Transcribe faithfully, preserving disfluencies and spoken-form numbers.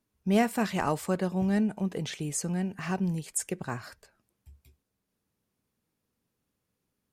Mehrfache Aufforderungen und Entschließungen haben nichts gebracht.